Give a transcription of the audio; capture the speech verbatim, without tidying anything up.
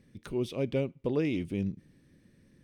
because I don't believe in